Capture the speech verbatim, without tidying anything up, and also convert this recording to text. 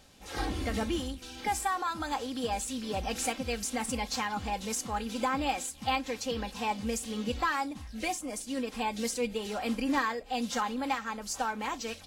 Kagabi, kasama ang mga A B S C B N executives na sina Channel Head Miz Cory Vidanes, Entertainment Head Miz Linggitan, Business Unit Head Mister Deo Endrinal, and Johnny Manahan of Star Magic,